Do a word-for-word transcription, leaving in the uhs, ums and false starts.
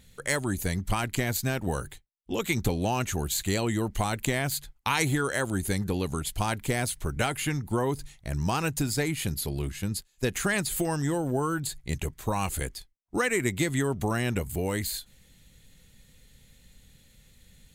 Everything Podcast Network. Looking to launch or scale your podcast? I Hear Everything delivers podcast production, growth, and monetization solutions that transform your words into profit. Ready to give your brand a voice?